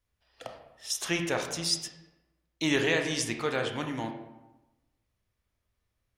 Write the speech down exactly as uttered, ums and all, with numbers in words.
Street artist, il réalise des collages monumentaux.